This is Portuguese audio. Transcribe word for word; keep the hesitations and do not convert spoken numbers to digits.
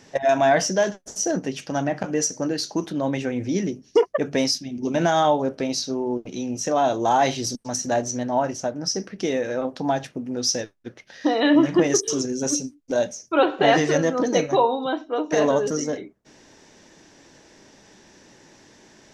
É a maior cidade de Santa. Tipo, na minha cabeça, quando eu escuto o nome Joinville, eu penso em Blumenau, eu penso em, sei lá, Lages, umas cidades menores, sabe? Não sei por quê, é automático do meu cérebro. Eu nem conheço, às vezes, as cidades. É vivendo e Processos, não sei aprendendo, né? como, mas processos Pelotas desse é... jeito.